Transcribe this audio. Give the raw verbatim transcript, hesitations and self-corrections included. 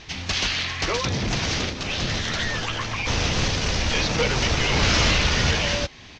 This better be good.